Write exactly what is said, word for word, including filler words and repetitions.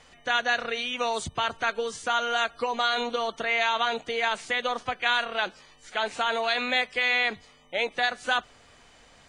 D'arrivo Spartacus al comando, tre avanti a Seedorf Car, Scansano M che è in terza